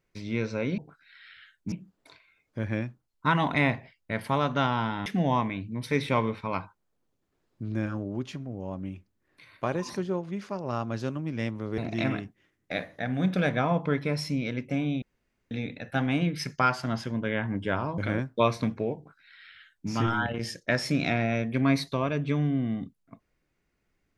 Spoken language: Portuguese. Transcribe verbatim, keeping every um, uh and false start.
dias aí. Aham. Ah, não, é, é fala da Último Homem, não sei se já ouviu falar. Não, O Último Homem. Parece que eu já ouvi falar, mas eu não me lembro. É, Ele. é, é muito legal porque, assim, ele tem, ele é- também se passa na Segunda Guerra Mundial, que eu Aham. gosto um pouco, Sim. mas, assim, é de uma história de um,